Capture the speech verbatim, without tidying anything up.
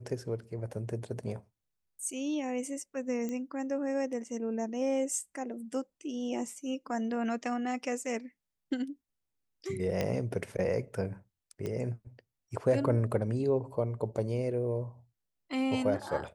eso porque es bastante entretenido. Sí, a veces pues de vez en cuando juego desde el celular es Call of Duty, así cuando no tengo nada que hacer. Bien, perfecto. Bien. ¿Y juegas Yo, con, con amigos, con compañeros o eh, no, juegas a, sola?